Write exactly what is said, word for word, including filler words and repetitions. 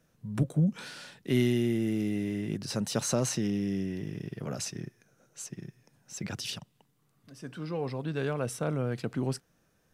beaucoup. Et de sentir ça, c'est, voilà, c'est, c'est, c'est gratifiant. C'est toujours aujourd'hui d'ailleurs la salle avec la plus grosse